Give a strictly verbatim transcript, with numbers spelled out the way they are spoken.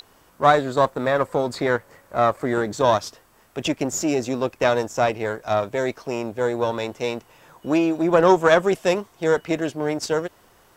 risers off the manifolds here uh, for your exhaust. But you can see as you look down inside here, uh, very clean, very well maintained. We, we went over everything here at Peters Marine Service.